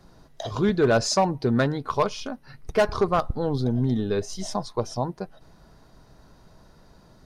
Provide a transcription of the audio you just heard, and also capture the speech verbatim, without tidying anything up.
Rue de la Sente Manicroche, quatre-vingt-onze mille six cent soixante